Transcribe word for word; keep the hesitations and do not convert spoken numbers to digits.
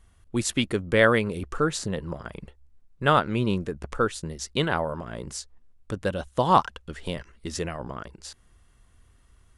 We speak of bearing a person in mind, not meaning that the person is in our minds, but that a thought of him is in our minds.